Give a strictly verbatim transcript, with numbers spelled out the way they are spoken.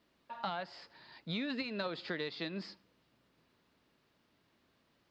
us using those traditions